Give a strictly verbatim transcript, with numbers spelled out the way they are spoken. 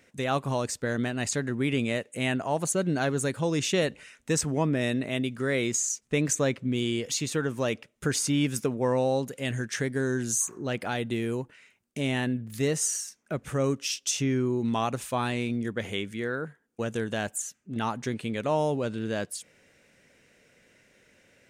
The Alcohol Experiment, and I started reading it, and all of a sudden I was like, holy shit, this woman, Annie Grace, thinks like me. She sort of like perceives the world and her triggers like I do. And this approach to modifying your behavior, whether that's not drinking at all, whether that's